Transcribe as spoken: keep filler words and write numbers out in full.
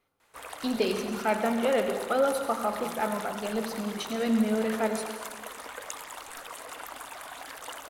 იდეის მხარდამჭერები ყველა სხვა ხალხის წარმომადგენლებს მიიჩნევენ მეორეხარისხოვან.